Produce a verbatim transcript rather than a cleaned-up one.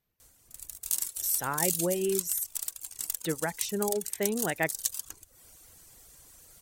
sideways directional thing. Like I